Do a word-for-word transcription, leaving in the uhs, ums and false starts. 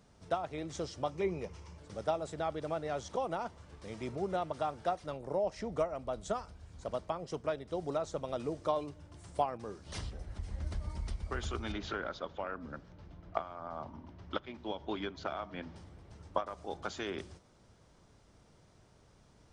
dahil sa smuggling. Samantala, sinabi naman ni Azcona na hindi muna mag-aangkat ng raw sugar ang bansa. Sapat pang supply nito mula sa mga local farmers. Personally, sir, as a farmer, um, laking tuwa po yun sa amin para po kasi